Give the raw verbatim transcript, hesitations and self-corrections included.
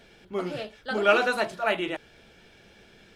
มึงมึงแล้วเราจะใส่ชุดอะไรดีเนี่ย